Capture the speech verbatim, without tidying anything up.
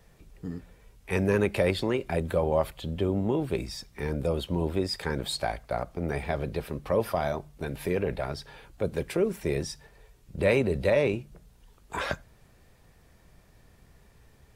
Mm. And then occasionally I'd go off to do movies, and those movies kind of stacked up, and they have a different profile than theater does. But the truth is, day to day,